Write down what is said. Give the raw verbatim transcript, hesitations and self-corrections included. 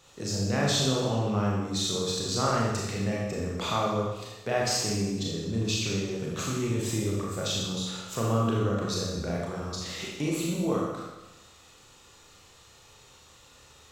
is a national online resource designed to connect and empower backstage and administrative and creative theater professionals from underrepresented backgrounds. If you work